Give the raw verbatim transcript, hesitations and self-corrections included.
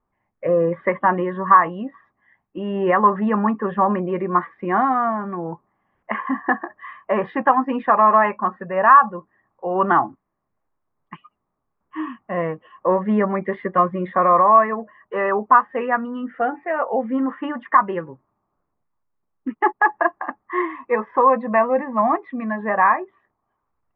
é, sertanejo raiz, e ela ouvia muito João Mineiro e Marciano. é, Chitãozinho Chororó é considerado ou não? É, ouvia muito Chitãozinho Chororó. Eu, eu passei a minha infância ouvindo Fio de Cabelo. Eu sou de Belo Horizonte, Minas Gerais,